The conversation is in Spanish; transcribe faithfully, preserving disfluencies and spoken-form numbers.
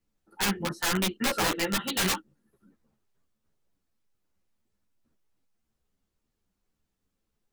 almorzando incluso, me imagino, ¿no?